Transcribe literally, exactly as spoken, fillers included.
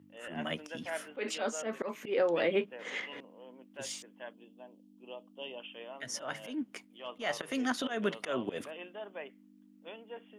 Eee, From my aslında teeth. Which are terbiyesizler several feet away. belki de uzun, ııı, Is müddetten Təbrizdən Qıraqda Yeah, yaşayan, so I eee, think yeah, so I think yazardır, that's what I would go yazar with. və Eldar bəy, öncə siz